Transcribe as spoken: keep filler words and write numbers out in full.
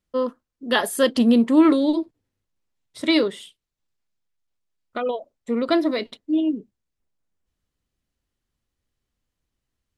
Eh, nggak sedingin dulu, serius. Kalau dulu kan sampai dingin.